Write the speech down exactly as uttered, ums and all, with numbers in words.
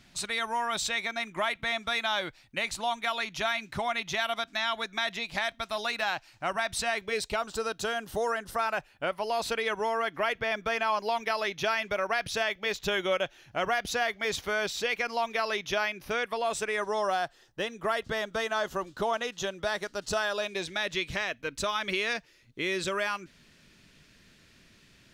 City Aurora second, then Great Bambino. Next, Long Gully Jane. Coinage out of it now with Magic Hat, but the leader, uh, Rapsag Miss, comes to the turn four in front of uh, Velocity Aurora, Great Bambino and Long Gully Jane, but a Rapsag Miss too good. A Rapsag Miss first, second Long Gully Jane, third Velocity Aurora, then Great Bambino from Coinage, and back at the tail end is Magic Hat. The time here is around